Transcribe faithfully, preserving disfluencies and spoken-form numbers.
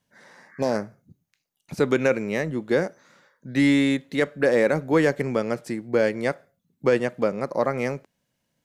Nah, sebenarnya juga di tiap daerah gue yakin banget sih banyak banyak banget orang yang